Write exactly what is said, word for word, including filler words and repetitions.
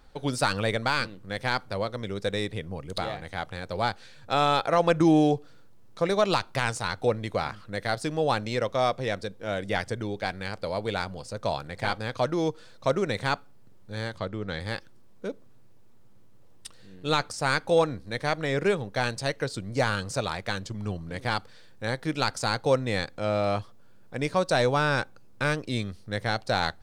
ว่าคุณสั่งอะไรกันบ้างนะครับแต่ว่าก็ไม่รู้จะได้เห็นหมดหรือเปล่า yeah. นะครับนะแต่ว่า เอ่อ เรามาดูเขาเรียกว่าหลักการสากลดีกว่านะครับซึ่งเมื่อวานนี้เราก็พยายามจะ เอ่อ อยากจะดูกันนะครับแต่ว่าเวลาหมดซะก่อนนะครับนะขอดูขอดูหน่อยครับนะฮะขอดูหน่อยฮะปึ๊บหลักสากลนะครับในเรื่องของการใช้กระสุนยางสลายการชุมนุมนะครับนะคือหลักสากลเนี่ยเอ่ออันนี้เข้าใจว่าอ้างอิงนะครับจาก